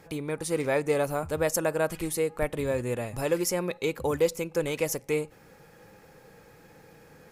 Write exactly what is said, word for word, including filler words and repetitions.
Teammate उसे revive दे रहा था तब ऐसा लग रहा था कि उसे एक पेट रिवाइव दे रहा है। भाई लोग इसे हम एक ओल्डेस्ट थिंग तो नहीं कह सकते,